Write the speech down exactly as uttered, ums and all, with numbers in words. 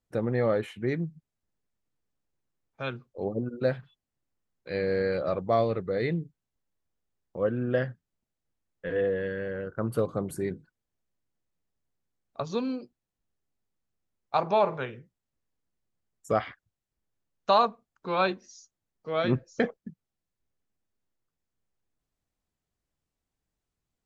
تمانية وعشرين حلو. ولا آه، أربعة وأربعين ولا آه، خمسة وخمسين؟ اظن أربعة وأربعين. صح. طب كويس كويس.